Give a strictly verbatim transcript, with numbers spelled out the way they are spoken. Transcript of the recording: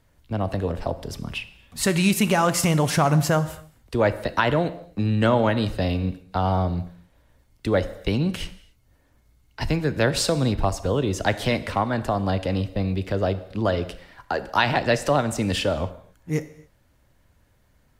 I don't think it would have helped as much. So do you think Alex Standell shot himself? Do I th- I don't know anything. Um, do I think? I think that there's so many possibilities. I can't comment on like anything because I like I I, ha- I still haven't seen the show. Yeah.